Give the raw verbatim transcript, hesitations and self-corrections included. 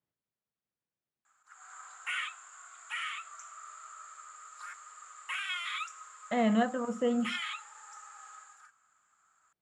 É, não é pra você